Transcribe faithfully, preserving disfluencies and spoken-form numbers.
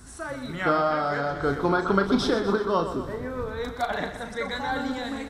Isso aí. Caraca, como é, como é que enxerga o negócio? Aí o, aí o careca tá pegando a linha, né?